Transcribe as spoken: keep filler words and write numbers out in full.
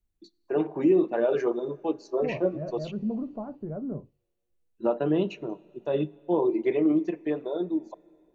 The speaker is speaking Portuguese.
tranquilo, tá ligado? Jogando, pô, Pô, deslanchando. é, é pra ser um bagulho fácil, tá ligado, meu? Exatamente, meu. E tá aí, pô, e Grêmio e Inter penando,